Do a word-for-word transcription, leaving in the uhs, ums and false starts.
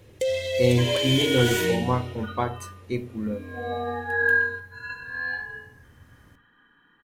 est imprimé dans le format compact et couleur.